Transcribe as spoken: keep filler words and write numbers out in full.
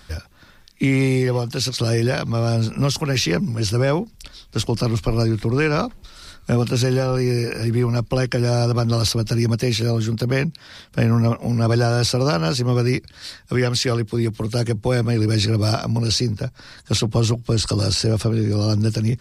I llavors, esclar, ella, no ens coneixíem, és de veu, d'escoltar-nos per Ràdio Tordera. Llavors ella, hi havia una plec allà davant de la sabateria mateixa de l'Ajuntament, feien una, una ballada de sardanes, i em va dir, aviam si jo li podia portar aquest poema, i li vaig gravar amb una cinta, que suposo pues, que la seva família l'han de tenir,